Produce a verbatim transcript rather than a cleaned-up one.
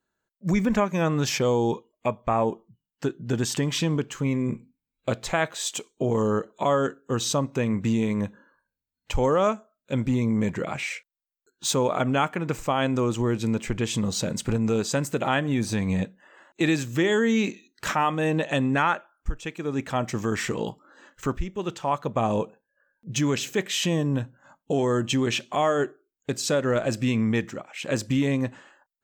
We've been talking on the show about the, the distinction between a text or art or something being Torah and being Midrash. So I'm not going to define those words in the traditional sense, but in the sense that I'm using it, it is very common and not particularly controversial for people to talk about Jewish fiction or Jewish art, et cetera, as being Midrash, as being